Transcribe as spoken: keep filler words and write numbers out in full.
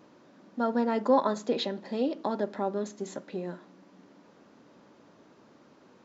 But when I go on stage and play, all the problems disappear.